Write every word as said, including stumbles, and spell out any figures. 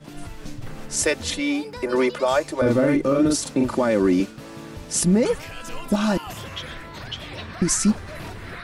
said she in reply to my very earnest inquiry. Smith? Why? You see?